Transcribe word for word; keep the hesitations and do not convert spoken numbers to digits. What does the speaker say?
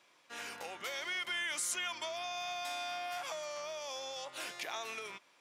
Oh baby, be a symbol. Kan